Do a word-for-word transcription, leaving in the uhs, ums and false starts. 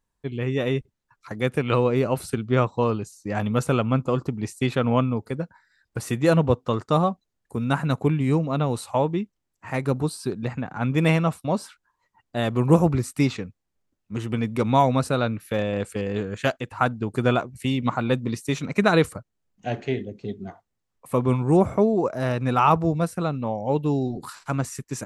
اللي هي ايه، حاجات اللي هو ايه افصل بيها خالص. يعني مثلا لما انت قلت بلاي ستيشن واحد وكده، بس دي انا بطلتها. كنا احنا كل يوم انا واصحابي، حاجه بص اللي احنا عندنا هنا في مصر، آه بنروحوا بلاي ستيشن. مش بنتجمعوا مثلا في في شقه حد وكده، لا في محلات بلاي ستيشن اكيد عارفها. اكيد اكيد نعم. فبنروحوا آه نلعبوا مثلا، نقعدوا خمس ست